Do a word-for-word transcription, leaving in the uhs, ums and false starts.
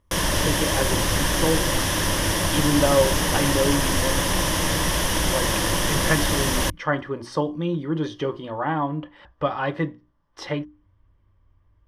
take it as an insult, even though I know you weren't like intentionally trying to insult me. You were just joking around, but I could take